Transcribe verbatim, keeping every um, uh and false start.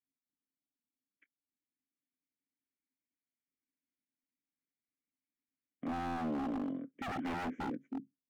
ああ、手が入りやすいやつ。